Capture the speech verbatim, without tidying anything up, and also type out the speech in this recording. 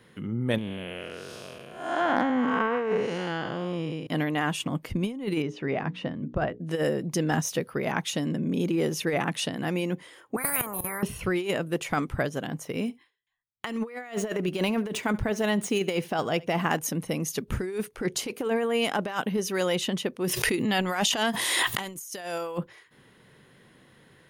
many international community's reaction, but the domestic reaction, the media's reaction. I mean, we're in year three of the Trump presidency. And whereas at the beginning of the Trump presidency, they felt like they had some things to prove, particularly about his relationship with Putin and Russia. And so